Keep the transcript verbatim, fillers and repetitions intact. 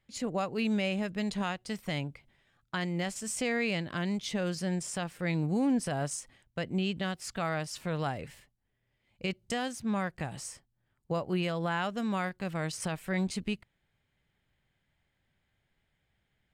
to what we may have been taught to think, unnecessary and unchosen suffering wounds us, but need not scar us for life. It does mark us. What we allow the mark of our suffering to be